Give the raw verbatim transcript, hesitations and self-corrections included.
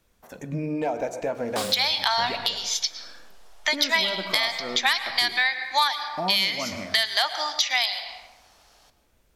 No, that's definitely not. J R yeah. East. The Here's train the at track number one On is the local train.